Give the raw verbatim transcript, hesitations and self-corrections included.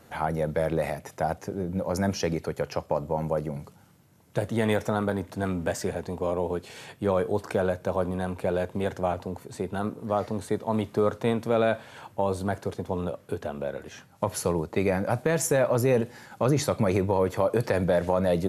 hány ember lehet. Tehát az nem segít, hogyha csapatban vagyunk. Tehát ilyen értelemben itt nem beszélhetünk arról, hogy jaj, ott kellett-e hagyni, nem kellett, miért váltunk szét, nem váltunk szét. Ami történt vele, az megtörtént volna öt emberrel is. Abszolút, igen. Hát persze azért az is szakmai hiba, hogyha öt ember van egy